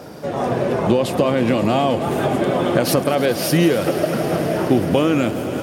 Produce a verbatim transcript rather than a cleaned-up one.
do Hospital Regional, essa travessia urbana